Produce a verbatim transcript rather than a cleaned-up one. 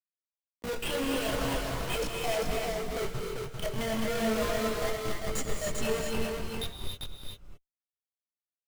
Looking at